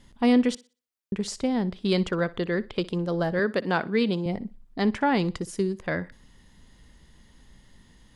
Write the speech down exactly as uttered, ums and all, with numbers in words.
I under- understand, he interrupted her, taking the letter but not reading it, and trying to soothe her.